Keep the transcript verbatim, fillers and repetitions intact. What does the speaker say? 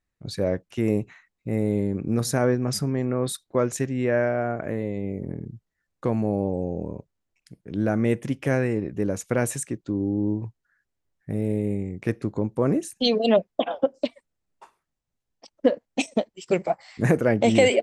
O sea que eh, no sabes más o menos cuál sería eh, como la métrica de, de las frases que tú, eh, que tú compones. Y bueno, disculpa, es que Tranquila. di-